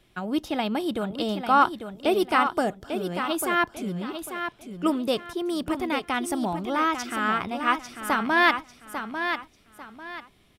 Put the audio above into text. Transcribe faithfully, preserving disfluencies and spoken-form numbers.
วิทยาลัยมหิดลเองก็ได้มีการเปิดเผยให้ทราบถึงกลุ่มเด็กที่มีพัฒนาการสมองล่าช้านะคะสามารถสามารถสามารถ